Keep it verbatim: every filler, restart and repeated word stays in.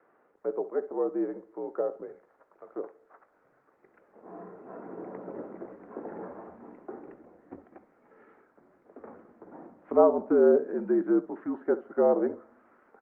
Met oprechte waardering voor elkaars mening. Dank u wel. Vanavond uh, in deze profielschetsvergadering